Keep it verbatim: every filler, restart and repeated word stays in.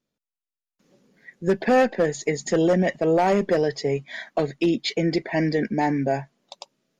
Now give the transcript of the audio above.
The purpose is to limit the liability of each independent member.